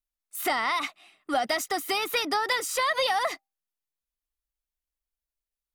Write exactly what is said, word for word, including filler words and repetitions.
さあ、私と正々堂々勝負よ。